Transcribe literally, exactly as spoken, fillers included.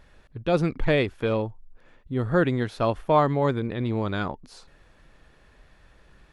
It doesn't pay, Phil. You're hurting yourself far more than anyone else.